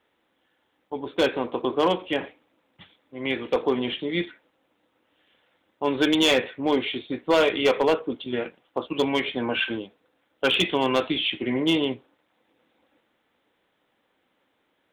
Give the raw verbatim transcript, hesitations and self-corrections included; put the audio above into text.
Выпускается он в такой коробке, имеет вот такой внешний вид. Он заменяет моющие средства и ополаскиватели в посудомоечной машине. Рассчитан он на тысячи применений.